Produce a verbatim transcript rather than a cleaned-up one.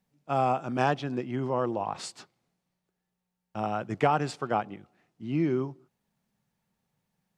uh, imagine that you are lost, uh, that God has forgotten you. You